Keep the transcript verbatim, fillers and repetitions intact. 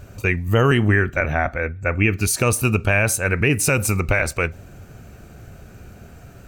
Something very weird that happened that we have discussed in the past, and it made sense in the past, but